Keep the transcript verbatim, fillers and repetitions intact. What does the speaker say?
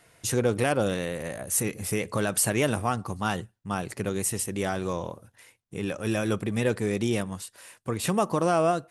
Yo creo, claro, eh, se, se colapsarían los bancos mal, mal. Creo que ese sería algo, eh, lo, lo- lo primero que veríamos. Porque yo me acordaba